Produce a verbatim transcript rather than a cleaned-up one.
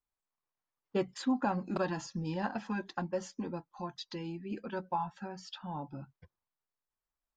Der Zugang über das Meer erfolgt am besten über Port Davey oder Bathurst Harbour.